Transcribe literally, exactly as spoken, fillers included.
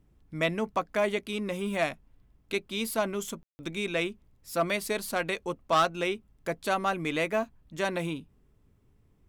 ਮੈਨੂੰ ਪੱਕਾ ਯਕੀਨ ਨਹੀਂ ਹੈ ਕਿ ਕੀ ਸਾਨੂੰ ਸਪੁਰਦਗੀ ਲਈ ਸਮੇਂ ਸਿਰ ਸਾਡੇ ਉਤਪਾਦ ਲਈ ਕੱਚਾ ਮਾਲ ਮਿਲੇਗਾ ਜਾਂ ਨਹੀਂ।